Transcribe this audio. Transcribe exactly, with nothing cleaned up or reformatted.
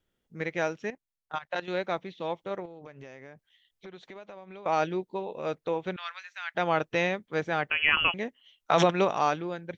मेरे ख्याल से आटा जो है काफी सॉफ्ट और वो बन जाएगा। फिर उसके बाद अब हम लोग आलू को अ, तो फिर नॉर्मल जैसे आटा मारते हैं वैसे आटा मारेंगे। अब हम लोग आलू अंदर